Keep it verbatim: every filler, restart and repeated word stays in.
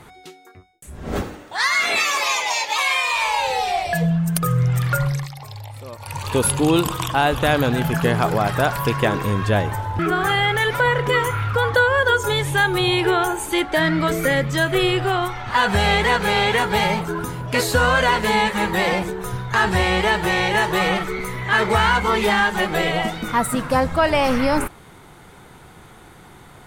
To school, alta magnifique Hawata, pecan enjoy. No en el parque con todos mis amigos, si tengo sed yo digo, a ver, a ver, a ver, que es hora de beber. A ver, a ver, a ver, agua voy a beber. Así que al colegio